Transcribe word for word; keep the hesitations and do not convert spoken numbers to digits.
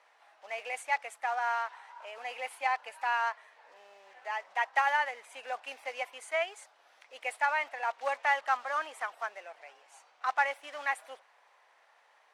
Una iglesia que estaba, eh, una iglesia que está mm, datada del siglo quince dieciséis y que estaba entre la Puerta del Cambrón y San Juan de los Reyes. Ha aparecido una estructura